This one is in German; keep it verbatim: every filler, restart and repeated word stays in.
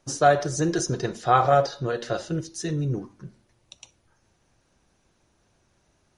Seite sind es mit dem Fahrrad nur etwa fünfzehn Minuten.